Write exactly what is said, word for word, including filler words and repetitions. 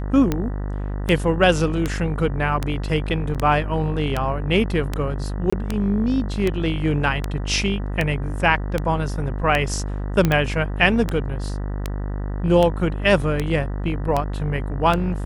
who, if a resolution could now be taken to buy only our native goods, would immediately unite to cheat and exact upon us in the price, the measure, and the goodness, nor could ever yet be brought to make one